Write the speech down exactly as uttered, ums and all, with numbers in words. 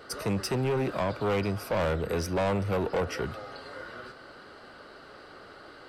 its continually operating farm is Long Hill Orchard.